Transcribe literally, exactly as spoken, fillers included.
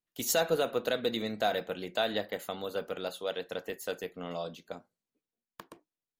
Chissà cosa potrebbe diventare per l'Italia che è famosa per la sua arretratezza tecnologica.